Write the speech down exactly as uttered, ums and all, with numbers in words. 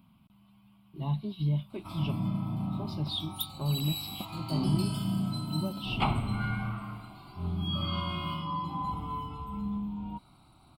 La rivière Petit-Jean prend sa source dans le massif montagneux du Ouatch.